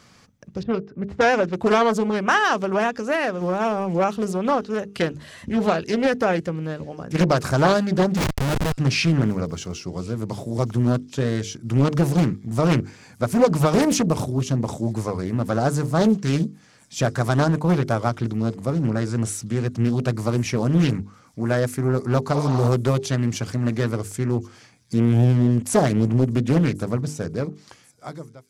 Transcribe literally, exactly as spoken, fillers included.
פשוט מצטערת, וכולם אז אומרים, מה, אבל הוא היה כזה, והוא היה אחלה זונות, כן. יובל, אם אתה היית מנהל רומן? תראה, בהתחלה אני דמתי דמויות נשים אני עולה בשרשור הזה, ובחרו רק דמויות גברים, גברים. ואפילו הגברים שבחרו שם בחרו גברים, אבל אז הבנתי שהכוונה המקורית הייתה רק לדמויות גברים, אולי זה מסביר את מיעוט הגברים שעונים, אולי אפילו לא קראו להודות שהם נמשכים לגבר, אפילו אם הוא נמצא, אם הוא דמות בדיונית, אבל בסדר. אגב,